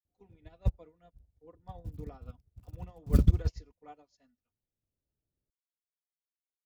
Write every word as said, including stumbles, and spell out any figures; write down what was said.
Culminada per una forma ondulada, amb una obertura circular al centre.